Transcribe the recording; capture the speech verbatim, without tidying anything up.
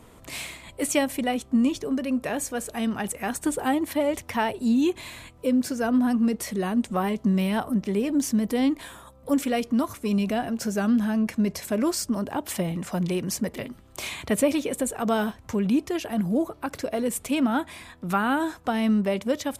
Ist ja vielleicht nicht unbedingt das, was einem als erstes einfällt, K I im Zusammenhang mit Land, Wald, Meer und Lebensmitteln und vielleicht noch weniger im Zusammenhang mit Verlusten und Abfällen von Lebensmitteln. Tatsächlich ist es aber politisch ein hochaktuelles Thema, war beim Weltwirtschaftsforum